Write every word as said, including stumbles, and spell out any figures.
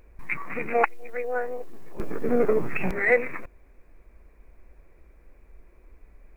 Good morning, everyone. Cameron.